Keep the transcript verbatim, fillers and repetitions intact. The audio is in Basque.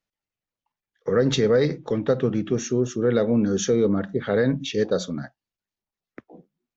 Oraintxe bai kontatu dituzu zure lagun Eusebio Martijaren xehetasunak.